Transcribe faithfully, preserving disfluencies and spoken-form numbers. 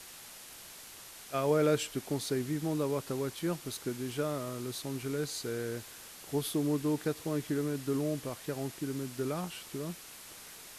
Ah ouais, là, je te conseille vivement d'avoir ta voiture parce que déjà, Los Angeles, c'est grosso modo quatre-vingts kilomètres de long par quarante kilomètres de large, tu vois.